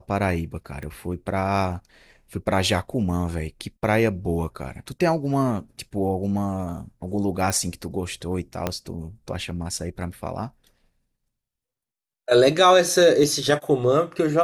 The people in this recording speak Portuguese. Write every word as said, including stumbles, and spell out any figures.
Paraíba, cara. Eu fui pra, fui pra Jacumã, velho. Que praia boa, cara. Tu tem alguma, tipo, alguma, algum lugar assim que tu gostou e tal, se tu, tu acha massa aí pra me falar? É legal essa, esse Jacumã, porque eu já